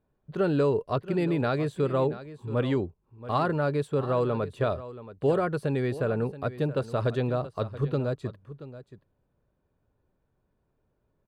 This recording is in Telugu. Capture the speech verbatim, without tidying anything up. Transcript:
చిత్రంలో అక్కినేని నాగేశ్వరరావు మరియు ఆర్ నాగేశ్వరరావుల మధ్య పోరాట సన్నివేశాలను అత్యంత సహజంగా, అద్భుతంగా చిత్రీకరించారు.